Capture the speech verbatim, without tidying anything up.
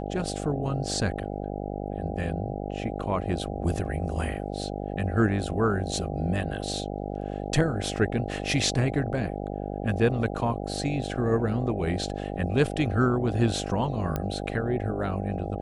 just for one second, and then she caught his withering glance and heard his words of menace. Terror-stricken, she staggered back, and then Lecoq seized her around the waist and, lifting her with his strong arms, carried her out into the